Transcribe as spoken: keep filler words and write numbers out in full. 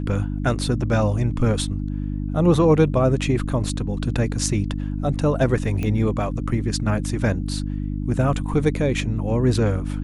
answered the bell in person, and was ordered by the chief constable to take a seat and tell everything he knew about the previous night's events, without equivocation or reserve.